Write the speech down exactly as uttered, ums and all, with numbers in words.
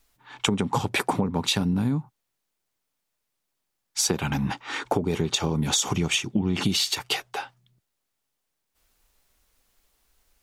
종종 커피콩을 먹지 않나요? 세라는 고개를 저으며 소리 없이 울기 시작했다.